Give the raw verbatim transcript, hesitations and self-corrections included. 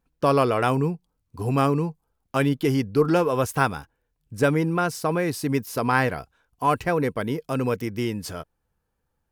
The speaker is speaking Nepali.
तल लडाउनु, घुमाउनु अनि केही दुर्लभ अवस्थामा जमिनमा समय सीमित समाएर अँठ्याउने पनि अनुमति दिइन्छ।